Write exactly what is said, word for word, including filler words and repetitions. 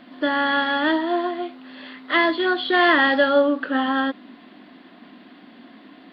side as your shadow crowds.